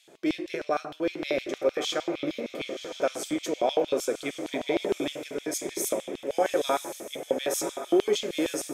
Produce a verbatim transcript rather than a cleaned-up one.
Peter lá do Enem. Eu vou deixar o link das videoaulas aqui no primeiro link da descrição. Corre lá e começa hoje mesmo